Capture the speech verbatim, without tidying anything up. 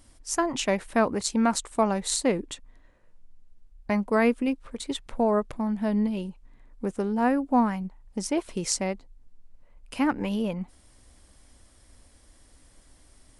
Sancho felt that he must follow suit, and gravely put his paw upon her knee with a low whine, as if he said, "Count me in."